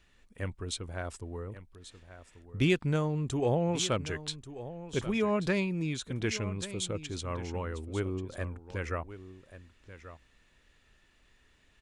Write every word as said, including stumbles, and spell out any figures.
Empress of half the world, be it known to all subjects that we ordain these conditions, for such is our royal will and pleasure.